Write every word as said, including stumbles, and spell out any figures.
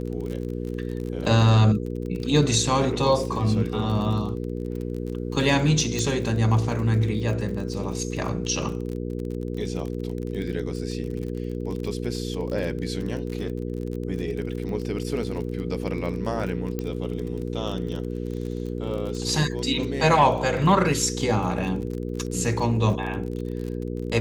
Pure. Uh, io di solito con, di solito. Uh, con gli amici di solito andiamo a fare una grigliata in mezzo alla spiaggia. Esatto, io direi cose simili. Molto spesso eh, bisogna anche vedere, perché molte persone sono più da farla al mare, molte da farla in montagna. Uh, Senti, me... però per non rischiare, secondo me